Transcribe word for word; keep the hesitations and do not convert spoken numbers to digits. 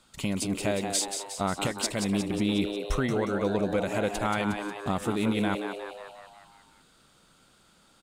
cans and kegs. Uh, kegs kind of need to be pre-ordered a little bit ahead of time uh, for the Indianapolis